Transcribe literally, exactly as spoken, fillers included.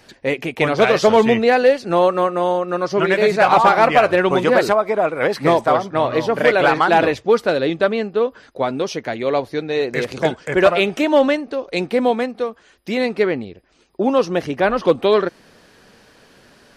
Eh, que que nosotros eso, somos sí. mundiales, no no no no nos obliguéis no a pagar mundial. Para tener un pues mundial. Yo pensaba que era al revés. Que no, estaban, pues, no, no, eso fue la, la respuesta del ayuntamiento cuando se cayó la opción de, de Gijón. Que, Pero para... ¿en qué momento, en qué momento tienen que venir unos mexicanos con todo el